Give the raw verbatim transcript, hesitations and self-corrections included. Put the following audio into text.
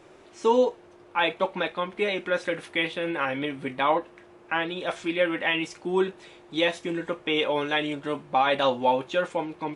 So I took my CompTIA A plus certification. I mean, without any affiliate with any school. Yes, you need to pay online, you need to buy the voucher from CompTIA